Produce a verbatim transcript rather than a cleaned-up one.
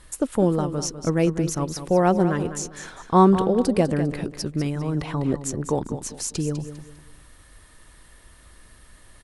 The four lovers arrayed themselves four other knights, armed all together in coats of mail and helmets and gauntlets of steel.